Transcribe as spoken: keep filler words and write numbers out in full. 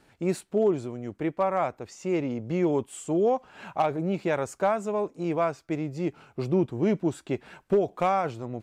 использованию препаратов серии Биоцо. О них я рассказывал, и вас впереди ждут выпуски по каждому